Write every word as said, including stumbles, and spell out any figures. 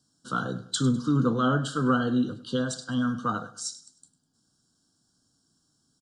to include a large variety of cast iron products.